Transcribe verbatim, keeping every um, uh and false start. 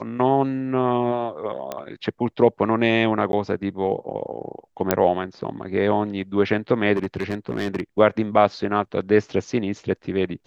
non, uh, cioè, purtroppo non è una cosa tipo oh, come Roma, insomma, che ogni duecento metri, trecento metri guardi in basso, in alto, a destra e a sinistra e ti vedi